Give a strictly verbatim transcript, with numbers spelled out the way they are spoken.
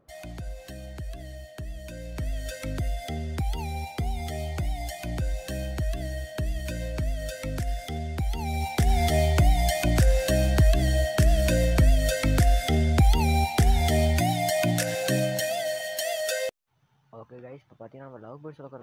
Oke guys, tepatnya nama lauk bersama